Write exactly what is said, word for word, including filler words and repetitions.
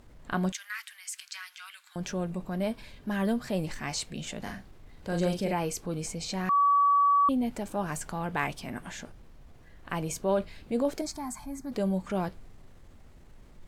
اما چون نتونست که جنجال رو کنترل بکنه، مردم خیلی خشمگین شدن. تا جایی که رئیس پلیس شهر این اتفاق از کار برکنار شد. الیس بول میگفتش که از حزب دموکرات